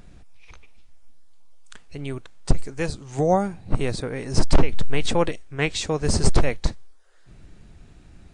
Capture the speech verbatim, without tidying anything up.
then you would tick this raw here, so it is ticked. Make sure that, make sure this is ticked.